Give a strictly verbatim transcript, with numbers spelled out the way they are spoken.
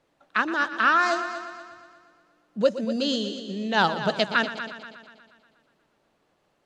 I'm not, I, with me, no. But if I'm,